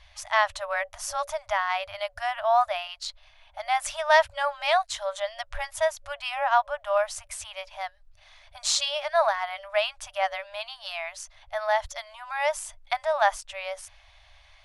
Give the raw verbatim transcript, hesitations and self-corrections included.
Afterward, the Sultan died in a good old age, and as he left no male children, the Princess Buddir al-Buddoor succeeded him, and she and Aladdin reigned together many years and left a numerous and illustrious